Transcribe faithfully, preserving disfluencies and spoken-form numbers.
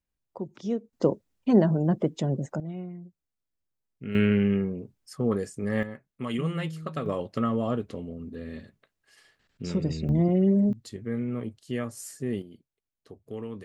こうギュッと変な風になってっちゃうんですかね。うーん、そうですね。まあ、いうろんな生き方がん。大人はあると思うんで、うそうですん、ね。自分の生きやすいところで